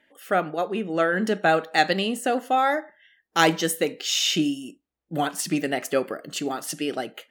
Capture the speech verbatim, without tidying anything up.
from what we've learned about Ebony so far, I just think she wants to be the next Oprah. And she wants to be like